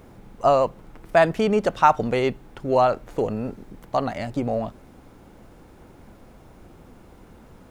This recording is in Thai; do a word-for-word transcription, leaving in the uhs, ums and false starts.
เออแฟนพี่นี่จะพาผมไปทัวร์สวนตอนไหนอะกี่โมงอะ